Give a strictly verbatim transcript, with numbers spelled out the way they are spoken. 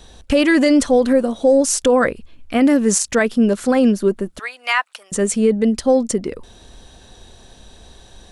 Pater then told her the whole story, and of his striking the flames with the three napkins as he had been told to do.